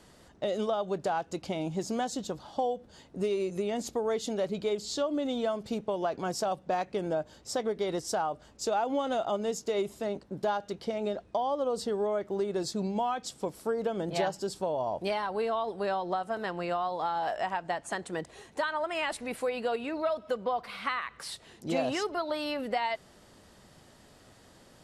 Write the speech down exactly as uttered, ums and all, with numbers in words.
in love with Doctor King. His message of hope, the, the inspiration that he gave so many young people like myself back in the segregated South. So I want to, on this day, thank Doctor King and all of those heroic leaders who marched for freedom and yeah. justice for all. Yeah, we all, we all love him, and we all uh, have that sentiment. Donna, let me ask you before you go, you wrote the book Hacks. Do yes. you believe that